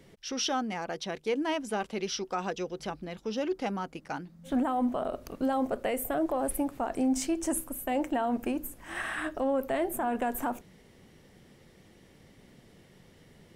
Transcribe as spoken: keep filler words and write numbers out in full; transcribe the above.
Շուշանն է առաջարկել նաև զարդերի շուկա հաջողությամբ ներխուժելու թեմատիկան։ Լամպը, լամպը տեսանք ու ասենք, ինչի չսկսենք լամպից ու տենց զարգացավ։